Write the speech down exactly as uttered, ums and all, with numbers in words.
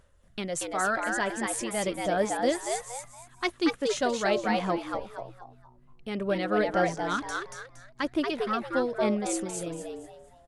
And as and far as, far as I can as see that it does this, this, I think I the think show right and helpful. helpful. And whenever, and whenever it does, it does not, not, I think I it think harmful, harmful and misleading. misleading.